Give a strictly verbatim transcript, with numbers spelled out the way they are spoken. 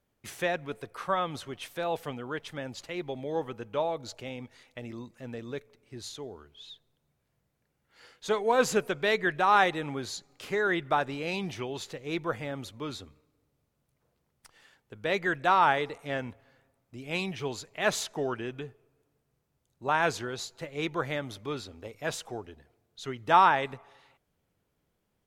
fed with the crumbs which fell from the rich man's table. Moreover, the dogs came and he and they licked his sores. So it was that the beggar died and was carried by the angels to Abraham's bosom. The beggar died and the angels escorted Lazarus to Abraham's bosom. They escorted him. So he died,